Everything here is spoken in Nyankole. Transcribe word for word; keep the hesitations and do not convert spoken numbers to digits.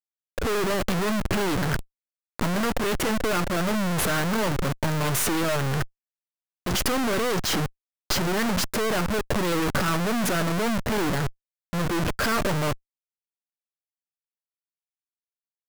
Ebiseera by'omupiira hamwe n'okureeta enkurakurana omu muzaano ogwo omu nsi yoona. Ekitongore eki kiriyo nikiteeraho kureebeka ngu omuzaano gw'omupiira niguhika omu